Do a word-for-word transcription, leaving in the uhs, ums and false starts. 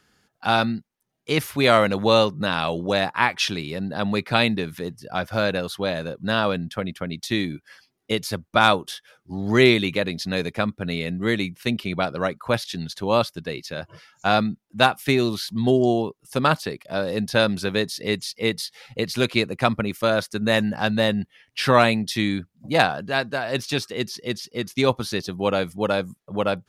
Um, if we are in a world now where actually, and, and we're kind of, it, I've heard elsewhere that now in twenty twenty-two, it's about really getting to know the company and really thinking about the right questions to ask the data. Um, that feels more thematic uh, in terms of it's it's it's it's looking at the company first and then and then trying to yeah. That, that it's just it's it's it's the opposite of what I've what I've what I've